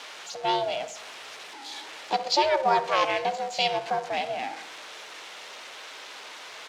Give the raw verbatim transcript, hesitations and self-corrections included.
Sibelius. But the checkerboard pattern doesn't seem appropriate here.